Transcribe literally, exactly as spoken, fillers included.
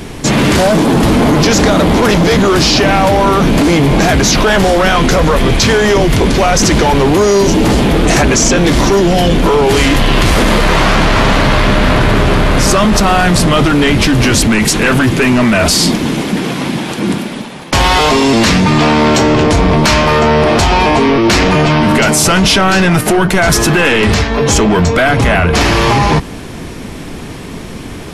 We just got a pretty vigorous shower. We had to scramble around, cover up material, put plastic on the roof, had to send the crew home early. Sometimes Mother Nature just makes everything a mess. We've got sunshine in the forecast today, so we're back at it.